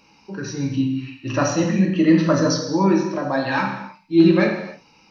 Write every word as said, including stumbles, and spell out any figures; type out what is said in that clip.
assim, que ele está sempre querendo fazer as coisas, trabalhar, e ele vai